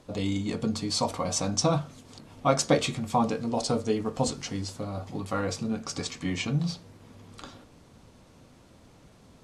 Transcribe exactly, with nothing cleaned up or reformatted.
the Ubuntu Software Center. I expect you can find it in a lot of the repositories for all the various Linux distributions.